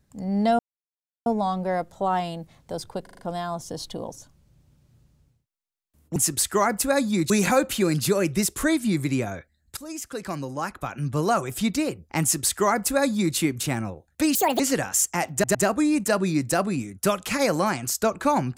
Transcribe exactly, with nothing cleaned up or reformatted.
no longer applying those quick analysis tools. And subscribe to our YouTube. We hope you enjoyed this preview video. Please click on the like button below if you did, and subscribe to our YouTube channel. Be sure to visit us at w w w dot k alliance dot com